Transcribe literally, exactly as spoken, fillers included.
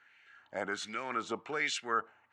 and is known as a place where